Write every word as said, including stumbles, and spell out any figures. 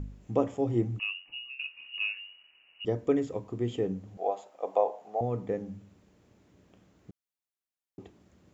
But for him, Japanese occupation was about more than